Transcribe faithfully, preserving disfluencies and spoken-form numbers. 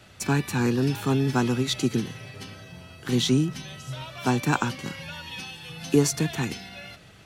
Zwei Teilen von Valerie Stiegele. Regie Walter Adler. Erster Teil.